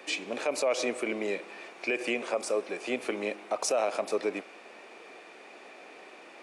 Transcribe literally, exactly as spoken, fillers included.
من خمسة وعشرين بالمئة ثلاثين خمسة وثلاثين بالمئة أقصاها خمسة وثلاثين